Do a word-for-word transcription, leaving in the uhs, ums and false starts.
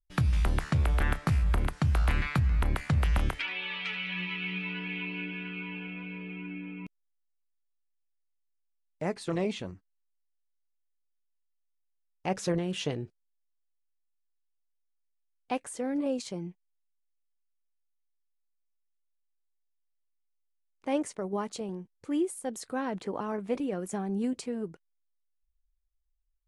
Externation. Externation. Externation. Thanks for watching. Please subscribe to our videos on YouTube.